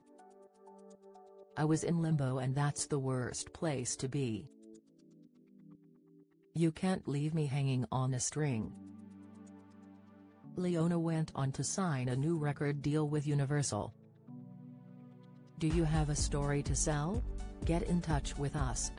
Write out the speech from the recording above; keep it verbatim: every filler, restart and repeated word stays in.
I was in limbo, and that's the worst place to be. You can't leave me hanging on a string." Leona went on to sign a new record deal with Universal. Do you have a story to sell? Get in touch with us